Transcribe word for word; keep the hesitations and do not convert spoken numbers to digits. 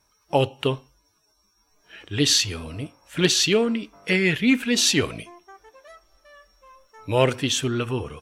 otto. Lessioni, flessioni e riflessioni. Morti sul lavoro.